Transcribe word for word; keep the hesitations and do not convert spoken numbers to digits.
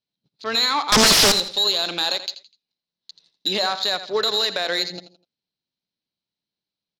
For now, I'm going to show you the fully automatic. You have to have four double A batteries.